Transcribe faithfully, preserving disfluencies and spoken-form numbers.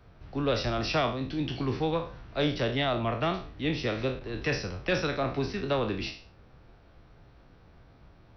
كله عشان الشعب. انتوا انتوا كله فوق اي تشاديان المردان يمشي على قد تسلا تسلا كان بوزيتيف ده ولا بيشي